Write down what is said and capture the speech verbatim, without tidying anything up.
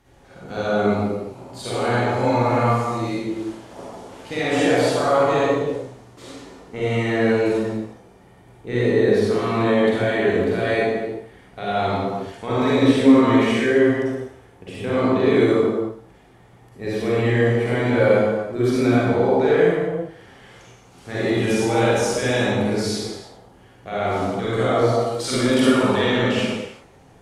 Um, so I'm pulling off the camshaft sprocket, and it is on there tighter than tight. Um, one thing that you want to make sure that you don't do is when you're trying to loosen that bolt there, that you just let it spin, because um, you'll cause some internal damage.